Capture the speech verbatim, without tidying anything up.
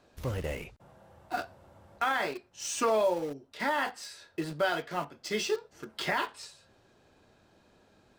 Friday. Uh, alright, so Cats is about a competition for cats?